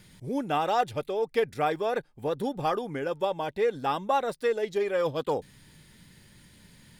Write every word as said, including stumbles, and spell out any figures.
હું નારાજ હતો કે ડ્રાઈવર વધુ ભાડું મેળવવા માટે લાંબા રસ્તે લઈ જઈ રહ્યો હતો.